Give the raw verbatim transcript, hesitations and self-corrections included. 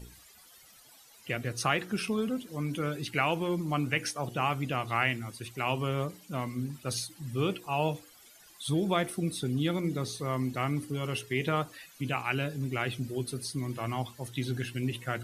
ja, der Zeit geschuldet und äh, ich glaube, man wächst auch da wieder rein. Also ich glaube, ähm, das wird auch so weit funktionieren, dass ähm, dann früher oder später wieder alle im gleichen Boot sitzen und dann auch auf diese Geschwindigkeit